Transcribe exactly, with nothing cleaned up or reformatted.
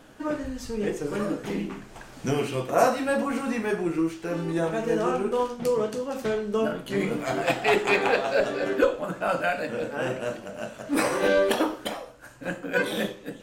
Non, je chante. Ah, dis-moi bonjour, dis-moi bonjour, je t'aime bien. Cathédrale dans la tour Eiffel, dans le cul. On a